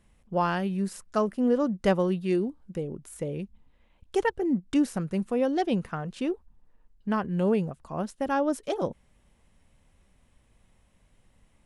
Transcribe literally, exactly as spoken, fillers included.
"Why, you skulking little devil, you," they would say, "get up and do something for your living, can't you?" Not knowing, of course, that I was ill.